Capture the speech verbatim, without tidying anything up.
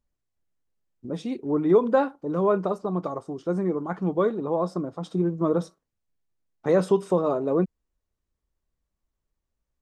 ماشي. واليوم ده اللي هو انت اصلا ما تعرفوش، لازم يبقى معاك الموبايل اللي هو اصلا ما ينفعش تيجي بيه المدرسه. فهي صدفه لو انت.